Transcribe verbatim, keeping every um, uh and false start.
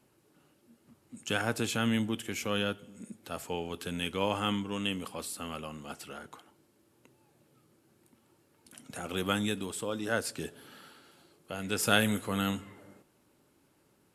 جهتش هم این بود که شاید تفاوت نگاه هم رو نمیخواستم الان مطرح کنم. تقریبا یه دو سالی هست که بنده سعی میکنم